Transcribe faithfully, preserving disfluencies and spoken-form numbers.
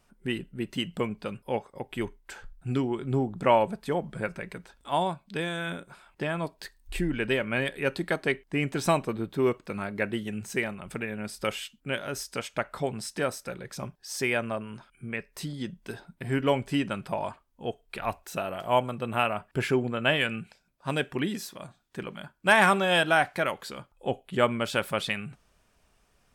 vid, vid tidpunkten och, och gjort no, nog bra av ett jobb helt enkelt. Ja, det, det är något kul idé, men jag, jag tycker att det, det är intressant att du tog upp den här gardinscenen, för det är den största, den största konstigaste liksom, scenen med tid, hur lång tid den tar, och att så här, ja men den här personen är ju en, han är polis va, till och med. Nej, han är läkare också och gömmer sig för sin